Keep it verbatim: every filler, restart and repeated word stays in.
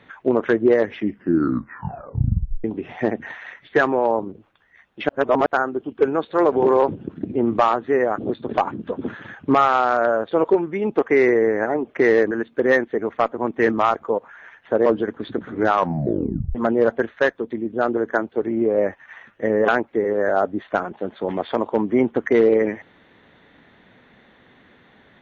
uno tra i dieci, quindi stiamo diciamo, aumentando tutto il nostro lavoro in base a questo fatto, ma sono convinto che anche nelle esperienze che ho fatto con te, Marco, sarei a svolgere questo programma in maniera perfetta utilizzando le cantorie eh, anche a distanza, insomma, sono convinto che